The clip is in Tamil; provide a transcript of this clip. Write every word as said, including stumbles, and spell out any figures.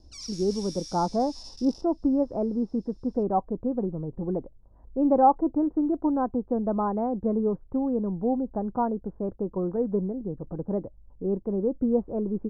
ஏவுவதற்காக ISRO B S L V C fifty five ராக்கெட்டை வடிவமைத்துள்ளது. இந்த ராக்கெட்டில் சிங்கப்பூர் நாட்டைச் சொந்தமான டெலியோஸ் டூ எனும் பூமி கண்காணிப்பு செயற்கைக்கோள்கள் விண்ணில் ஏவப்படுகிறது. ஏற்கனவே B S L V C